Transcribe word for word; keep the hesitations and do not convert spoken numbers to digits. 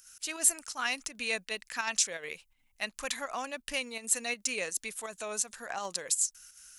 She was inclined to be a bit contrary, and put her own opinions and ideas before those of her elders.